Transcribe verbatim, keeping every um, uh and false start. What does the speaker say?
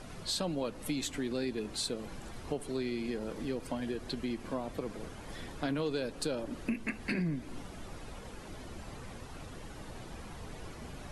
somewhat feast related, so hopefully uh, you'll find it to be profitable. I know that uh,